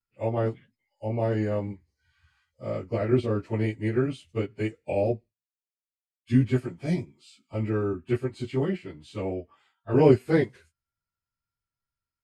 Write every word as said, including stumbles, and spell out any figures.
all my all my um, uh, gliders are twenty-eight meters, but they all do different things under different situations. So I really think